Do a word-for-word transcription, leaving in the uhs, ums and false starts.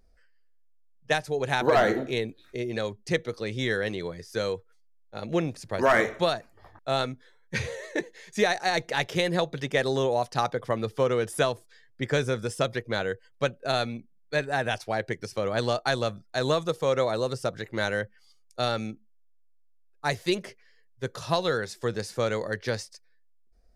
That's what would happen right. in, in, you know, typically here anyway. So um, wouldn't surprise right. me. But um, see, I, I I can't help but to get a little off topic from the photo itself because of the subject matter. But um, that, that's why I picked this photo. I love I love I love the photo. I love the subject matter. Um, I think the colors for this photo are just